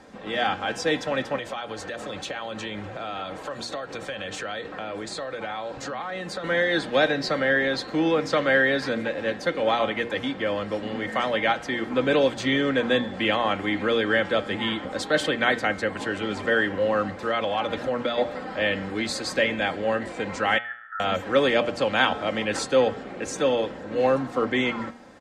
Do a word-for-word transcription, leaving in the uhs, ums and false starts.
Yeah, I'd say twenty twenty-five was definitely challenging uh, from start to finish, right? Uh, we started out dry in some areas, wet in some areas, cool in some areas, and, and it took a while to get the heat going. But when we finally got to the middle of June and then beyond, we really ramped up the heat, especially nighttime temperatures. It was very warm throughout a lot of the Corn Belt, and we sustained that warmth and dry uh, really up until now. I mean, it's still it's still warm for being